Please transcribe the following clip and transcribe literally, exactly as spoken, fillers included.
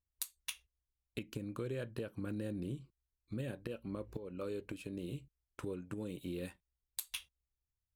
I kin godi adek ma nen-ni, me adek ma por loyo tucu ni twol dwong iye.